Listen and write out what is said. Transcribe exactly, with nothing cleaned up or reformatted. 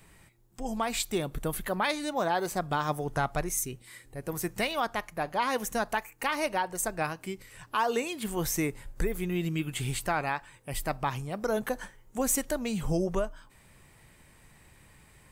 por mais tempo. Então fica mais demorado essa barra voltar a aparecer. Tá? Então você tem o ataque da garra e você tem o ataque carregado dessa garra que, além de você prevenir o inimigo de restaurar esta barrinha branca, você também rouba